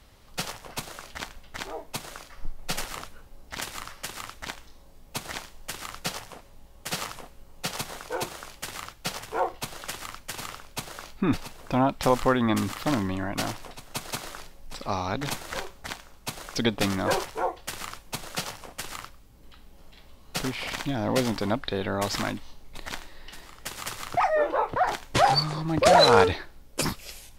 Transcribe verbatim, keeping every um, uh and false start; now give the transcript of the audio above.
Hmm, they're not teleporting in front of me right now. It's odd. It's a good thing though. Pretty sh yeah, there wasn't an update or else my... Oh my god!